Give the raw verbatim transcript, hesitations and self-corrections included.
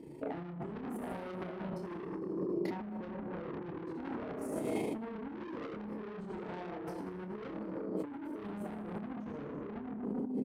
And these are going to come forward to us. And I really encourage you all to look for things that you enjoy.